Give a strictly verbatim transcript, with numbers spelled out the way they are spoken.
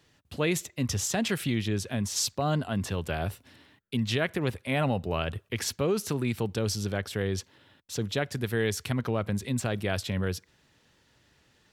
placed into centrifuges and spun until death, injected with animal blood, exposed to lethal doses of X-rays, subjected to various chemical weapons inside gas chambers.